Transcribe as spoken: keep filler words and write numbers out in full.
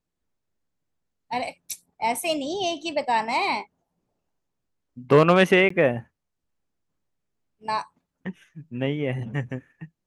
अरे ऐसे नहीं, एक ही बताना है। दोनों में से एक है? ना। नहीं है।